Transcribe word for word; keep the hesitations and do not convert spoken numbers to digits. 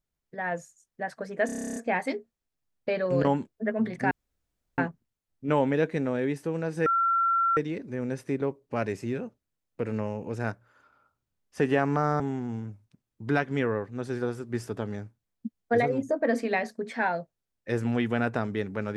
las, las cositas que hacen, pero es No, bastante complicado. no, mira que no he visto una serie de un estilo parecido, pero no, o sea, se llama mm, Black Mirror, no sé si lo has visto también. No la Esa he es, visto, pero sí la he escuchado. es muy buena también. Bueno,